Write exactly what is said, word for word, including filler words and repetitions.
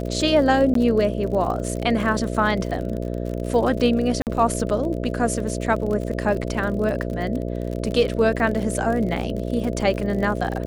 She alone knew where he was and how to find him, for, deeming it impossible, because of his trouble with the Coketown workmen, to get work under his own name, he had taken another.